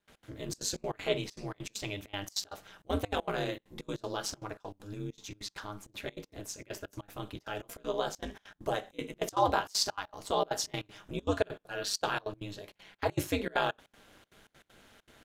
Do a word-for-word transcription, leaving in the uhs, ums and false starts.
into some more heady, some more interesting advanced stuff. One thing I want to do is a lesson what I call Blues Juice Concentrate. It's, I guess that's my funky title for the lesson, but it, it's all about style. It's all about saying, when you look at a, at a style of music, how do you figure out